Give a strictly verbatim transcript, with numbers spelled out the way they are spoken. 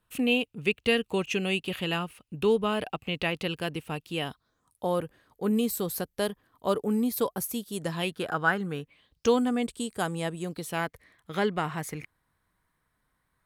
نے Victor Korchnoi کے خلاف دو بار اپنے ٹائٹل کا دفاع کیا اور انیس سو ستر اور انیس سو اسی کی دہائی کے اوائل میں ٹورنامنٹ کی کامیابیوں کے ساتھ غلبہ حاصل